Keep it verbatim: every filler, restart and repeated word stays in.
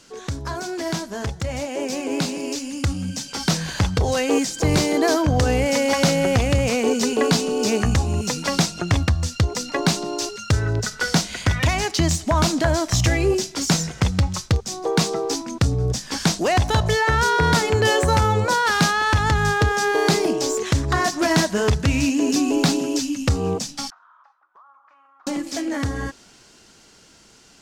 Another day wasting away. Can't just wander the streets with the blinders on my eyes. I'd rather be with the night.